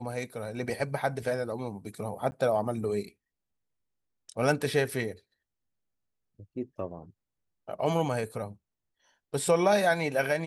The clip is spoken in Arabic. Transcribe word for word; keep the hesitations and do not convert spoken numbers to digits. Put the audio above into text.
ما هيكره اللي بيحب حد فعلا، عمره ما بيكرهه حتى لو عمل له ايه. ولا انت شايف ايه؟ اكيد طبعا. عمره ما هيكرهه. بس والله يعني الاغاني